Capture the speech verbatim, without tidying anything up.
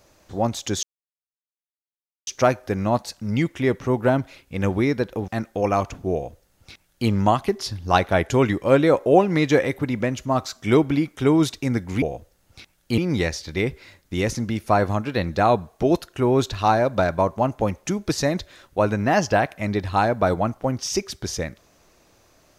wants to strike the North's nuclear program in a way that an all-out war. In markets, like I told you earlier, all major equity benchmarks globally closed in the green. In yesterday, the S and P five hundred and Dow both closed higher by about one point two percent, while the Nasdaq ended higher by one point six percent.